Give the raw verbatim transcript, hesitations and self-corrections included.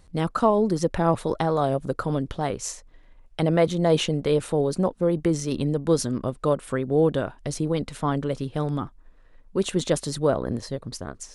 Now cold is a powerful ally of the commonplace, and imagination therefore was not very busy in the bosom of Godfrey Wardour as he went to find Letty Helmer, which was just as well in the circumstance.